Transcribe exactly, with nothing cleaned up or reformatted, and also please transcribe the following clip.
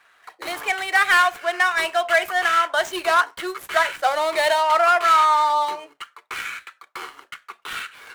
Liz can leave the house with no ankle bracelet on, but she got two stripes, so don't get all wrong.